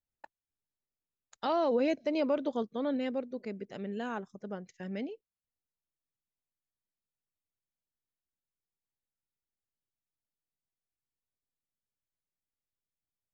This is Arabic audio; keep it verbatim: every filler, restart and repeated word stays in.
اه، وهي التانية برضو غلطانة ان هي برضو كانت بتأمن لها على خطيبها، انت فاهماني؟